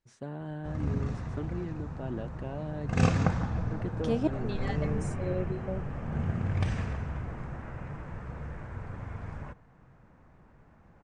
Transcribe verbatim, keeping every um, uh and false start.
Sales sonriendo para la calle, porque Qué todos quieren genial, en ver. serio.